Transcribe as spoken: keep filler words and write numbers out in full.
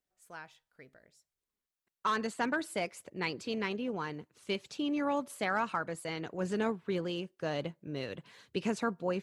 slash creepers. On December sixth, nineteen ninety-one, fifteen-year-old Sarah Harbison was in a really good mood because her boyfriend